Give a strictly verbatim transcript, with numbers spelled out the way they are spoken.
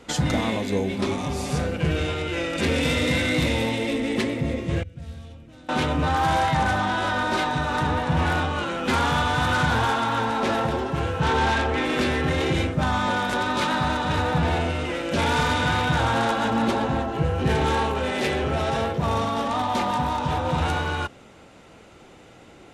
Chicago's old ways.